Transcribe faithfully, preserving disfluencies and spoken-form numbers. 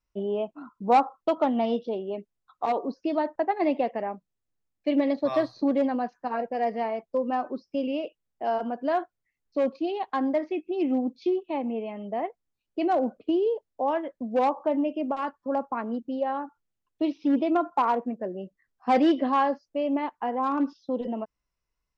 चाहिए, वॉक तो करना ही चाहिए। और उसके बाद पता मैंने क्या करा, फिर मैंने सोचा हाँ। सूर्य नमस्कार करा जाए, तो मैं उसके लिए अ, मतलब सोचिए अंदर से इतनी रुचि है मेरे अंदर कि मैं उठी और वॉक करने के बाद थोड़ा पानी पिया, फिर सीधे मैं पार्क निकल गई। हरी घास पे मैं आराम से सूर्य नमस्कार